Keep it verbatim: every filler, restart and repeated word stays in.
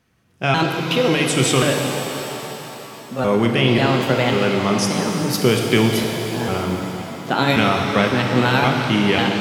Um, Pure Meats was sort of, well, uh, we've been going for about eleven months now. It was first built um, the owner, Brad McNamara, he, um,